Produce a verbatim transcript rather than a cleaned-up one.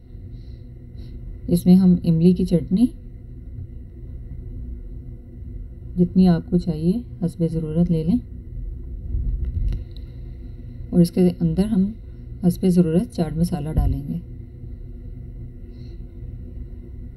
इसमें हम इमली की चटनी जितनी आपको चाहिए हस्बे ज़रूरत ले लें और इसके अंदर हम हस्बे ज़रूरत चाट मसाला डालेंगे।